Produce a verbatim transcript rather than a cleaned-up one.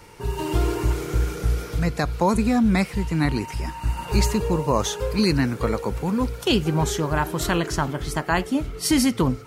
Με τα πόδια μέχρι την αλήθεια. Η στιχουργός Λίνα Νικολακοπούλου και η δημοσιογράφος Αλεξάνδρα Χριστακάκη συζητούν